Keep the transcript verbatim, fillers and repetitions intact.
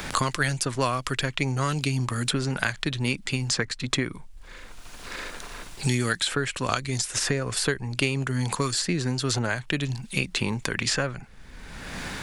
Comprehensive law protecting non-game birds was enacted in eighteen sixty-two. New York's first law against the sale of certain game during closed seasons was enacted in eighteen thirty-seven.